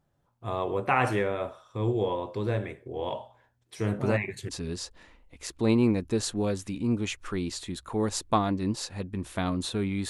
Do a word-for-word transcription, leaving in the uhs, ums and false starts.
呃，我大姐和我都在美国，虽然不在一个城市。Explaining that this was the English priest whose correspondence had been found so useful